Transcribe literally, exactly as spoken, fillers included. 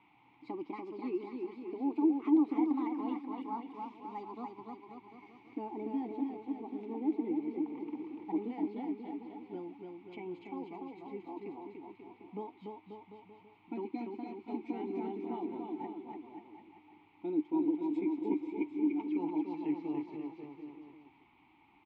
小不起来，小不起来，都中看到出来什么？可以，可以，来不多，那那个是是我们那个是那个，那个是 will will change twelve volts to forty volts, but but don't don't don't try and run twelve volts. I know twelve volts to two forty. twelve volts to two forty.